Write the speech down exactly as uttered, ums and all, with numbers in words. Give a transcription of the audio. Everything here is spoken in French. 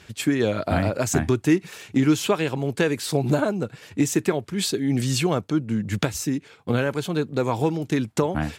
habitué à, à, ouais, à cette ouais. beauté. Et le soir, il remontait avec son âne. Et c'était en plus une vision un peu du, du passé. On a l'impression d'avoir remonté le temps. Ouais.